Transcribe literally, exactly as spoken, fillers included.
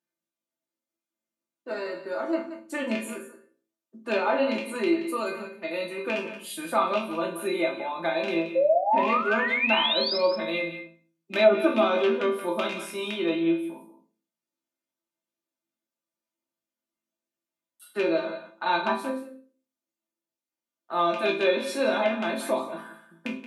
对对，而且就是你自，对，而且你自己做的肯定就是更时尚、更符合你自己眼光，感觉你肯定，比如说你买的时候肯定没有这么就是符合你心意的衣服。是的，啊，还是，啊，对对，是的，还是蛮爽的。